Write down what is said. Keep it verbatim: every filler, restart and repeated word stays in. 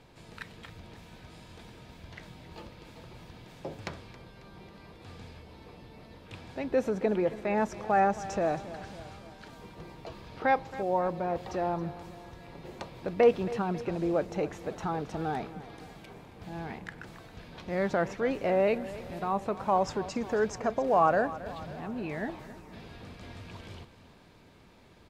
I think this is going to be a fast class to prep for, but um, the baking time is going to be what takes the time tonight. All right, there's our three eggs. It also calls for two-thirds cup of water, which I have here.